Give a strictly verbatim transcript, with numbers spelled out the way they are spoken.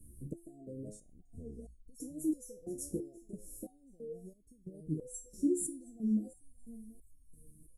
the founding mission. This wasn't just an art school. The founder, Walter Gropius, he seemed to have a much